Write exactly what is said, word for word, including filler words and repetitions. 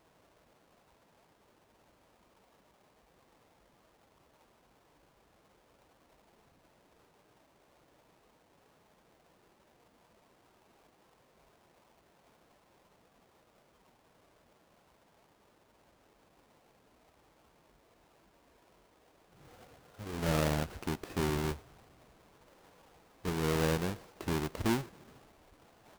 Navigate to bring your awareness to the teeth.